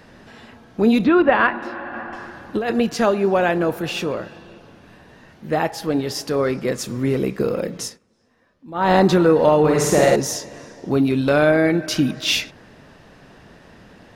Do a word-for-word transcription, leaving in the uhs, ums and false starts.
When you do that, let me tell you what I know for sure. That's when your story gets really good. Maya Angelou always says, when you learn, teach.